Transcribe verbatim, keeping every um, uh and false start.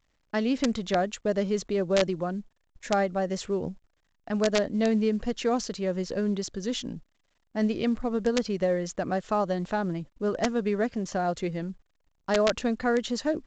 I leave him to judge whether his be a worthy one, tried by this rule; and whether, knowing the impetuosity of his own disposition, and the improbability there is that my father and family will ever be reconciled to him, I ought to encourage his hope.